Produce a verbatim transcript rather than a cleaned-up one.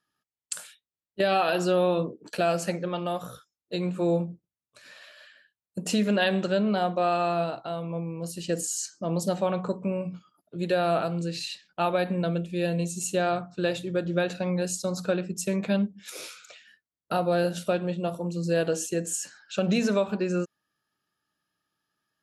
Ja, also klar, es hängt immer noch irgendwo tief in einem drin, aber ähm, man muss sich jetzt, man muss nach vorne gucken, wieder an sich arbeiten, damit wir nächstes Jahr vielleicht über die Weltrangliste uns qualifizieren können. Aber es freut mich noch umso sehr, dass jetzt schon diese Woche diese